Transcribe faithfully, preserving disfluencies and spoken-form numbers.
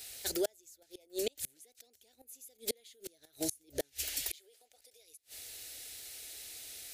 Ardoise et soirées animées vous attendent quarante-six avenue de la Chaumière à Ronces-les-Bains. Jouer comporte des risques.